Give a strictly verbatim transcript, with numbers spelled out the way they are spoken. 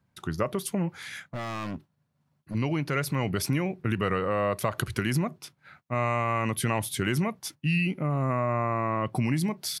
издателство. А, много интересно е обяснил либера, това капитализмът, национал-социализмът и а, комунизмът